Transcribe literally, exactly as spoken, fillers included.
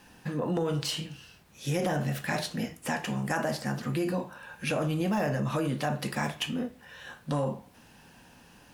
Mąci. Jeden we w karczmie zaczął gadać na drugiego, że oni nie mają nam chodzić do tamtej karczmy, bo